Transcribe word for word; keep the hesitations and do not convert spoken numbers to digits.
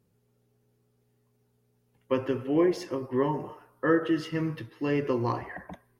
But the voice of Groma urges him to play the lyre.